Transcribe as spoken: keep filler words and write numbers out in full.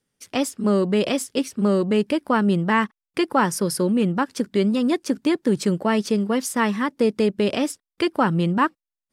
ét em bê ét ích em bê kết quả miền Ba, kết quả xổ số miền Bắc trực tuyến nhanh nhất trực tiếp từ trường quay trên website h t t p s kết quả miền Bắc